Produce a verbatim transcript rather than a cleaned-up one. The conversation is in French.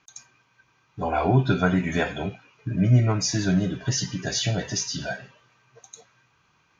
Dans la haute vallée du Verdon, le minimum saisonnier de précipitations est estival.